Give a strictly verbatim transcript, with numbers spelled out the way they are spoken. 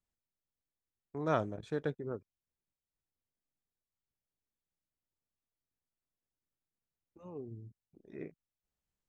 না, না সেটা কিভাবে? হুম, এ